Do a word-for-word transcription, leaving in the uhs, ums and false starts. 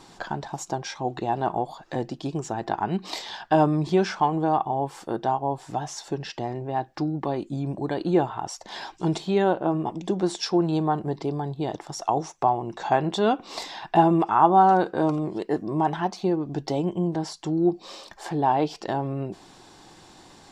hast, dann schau gerne auch äh, die Gegenseite an. Ähm, hier schauen wir auf äh, darauf, was für einen Stellenwert du bei ihm oder ihr hast. Und hier, ähm, du bist schon jemand, mit dem man hier etwas aufbauen könnte, ähm, aber ähm, man hat hier Bedenken, dass du vielleicht ähm,